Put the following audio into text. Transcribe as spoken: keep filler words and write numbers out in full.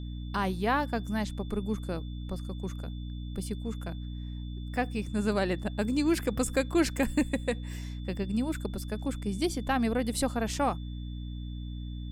А я, как знаешь, попрыгушка, поскакушка, посекушка, как их называли-то? Огневушка, поскакушка. Как огневушка, поскакушка. И здесь, и там, и вроде все хорошо.